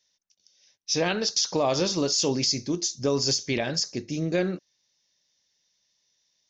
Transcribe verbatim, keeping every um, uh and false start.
Seran excloses les sol·licituds dels aspirants que tinguen